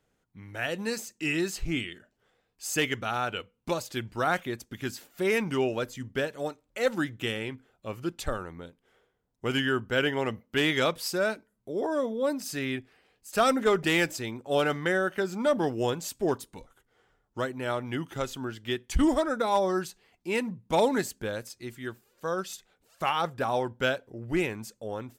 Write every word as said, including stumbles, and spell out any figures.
Madness is here. Say goodbye to busted brackets because FanDuel lets you bet on every game of the tournament. Whether you're betting on a big upset or a one seed, it's time to go dancing on America's number one sportsbook. Right now, new customers get two hundred dollars in bonus bets if your first five dollars bet wins on